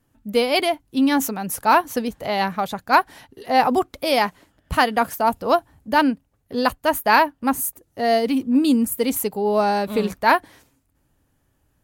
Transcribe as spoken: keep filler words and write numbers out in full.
Det er det ingen som ønsker, så vidt jeg har sjekket. Eh, abort er per dags dato den letteste, mest, eh, minst risikofylte, mm.